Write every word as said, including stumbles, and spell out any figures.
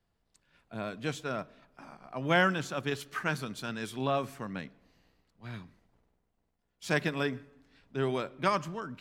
Uh, just a, a awareness of His presence and His love for me. Wow. Secondly, there was, God's Word